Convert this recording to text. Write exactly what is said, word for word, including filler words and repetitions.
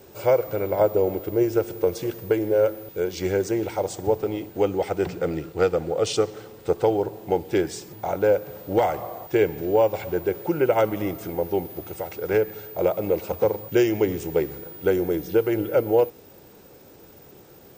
خارقة للعادة ومتميزة في التنسيق بين جهازي الحرس الوطني والوحدات الأمنية، وهذا مؤشر تطور ممتاز على وعي تام وواضح لدى كل العاملين في منظومة مكافحة الإرهاب على أن الخطر لا يميز بيننا، لا يميز لا بين الأمن